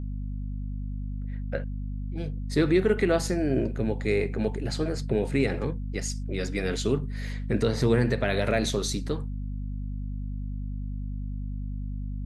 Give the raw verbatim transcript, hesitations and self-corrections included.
Ah, sí. Sí, yo yo creo que lo hacen como que, como que la zona es como fría, ¿no? Ya es, ya es bien al sur. Entonces, seguramente para agarrar el solcito.